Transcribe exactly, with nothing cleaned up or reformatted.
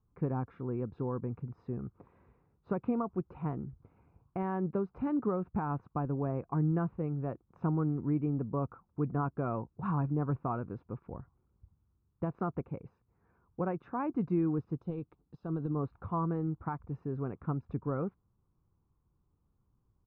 could actually absorb and consume. So I came up with ten. And those ten growth paths, by the way, are nothing that someone reading the book would not go, wow, I've never thought of this before. That's not the case. What I tried to do was to take some of the most common practices when it comes to growth